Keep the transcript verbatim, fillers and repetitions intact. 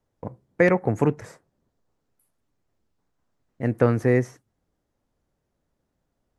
pero con frutas. Entonces,